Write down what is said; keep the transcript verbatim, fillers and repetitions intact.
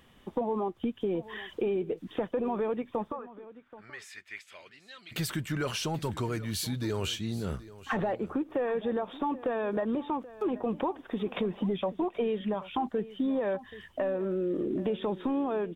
romantique et, et certainement Véronique Sanson. Mais c'est extraordinaire. Mais qu'est-ce que tu leur chantes en Corée du Sud et en Chine? Ah bah écoute, euh, je leur chante euh, bah, mes chansons, mes compos, parce que j'écris aussi des chansons, et je leur chante aussi euh, euh, des chansons euh,